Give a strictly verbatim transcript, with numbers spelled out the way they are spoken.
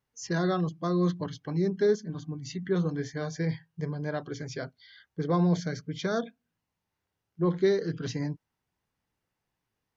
se hagan los pagos correspondientes en los municipios donde se hace de manera presencial. Pues vamos a escuchar lo que el presidente